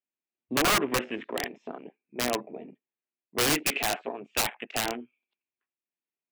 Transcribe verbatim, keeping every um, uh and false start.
Lord Rys's grandson, Maelgwyn, razed the castle and sacked the town.